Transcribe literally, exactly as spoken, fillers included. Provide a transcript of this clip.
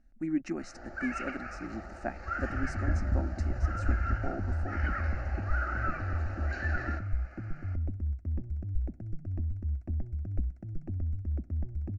We rejoiced at these evidences of the fact that the Wisconsin Volunteers had swept the ball before them.